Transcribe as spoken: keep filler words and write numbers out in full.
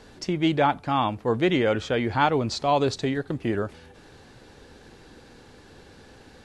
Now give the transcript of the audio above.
T V dot com for a video to show you how to install this to your computer.